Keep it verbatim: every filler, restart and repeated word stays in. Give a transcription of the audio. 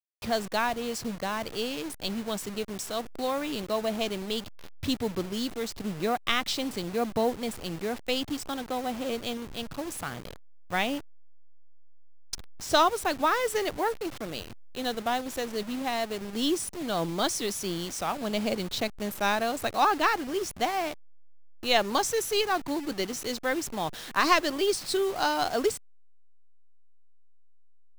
because God is who God is and he wants to give himself glory and go ahead and make people believers through your actions and your boldness and your faith, he's going to go ahead and, and co-sign it, right? So I was like, why isn't it working for me? You know, the Bible says if you have at least, you know, mustard seed. So I went ahead and checked inside. I was like, oh, I got at least that. Yeah, mustard seed, I Googled it. It's, it's very small. I have at least two, uh, at least